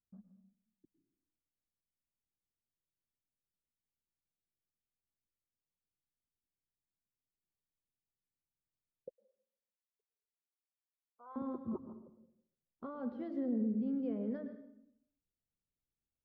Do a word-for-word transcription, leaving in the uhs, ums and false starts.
哦哦，确实很经典。那